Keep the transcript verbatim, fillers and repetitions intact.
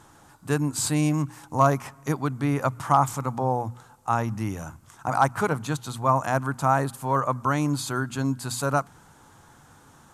Didn't seem like it would be a profitable idea. I, I could have just as well advertised for a brain surgeon to set up